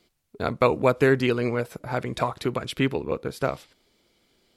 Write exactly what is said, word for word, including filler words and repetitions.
about what they're dealing with, having talked to a bunch of people about this stuff.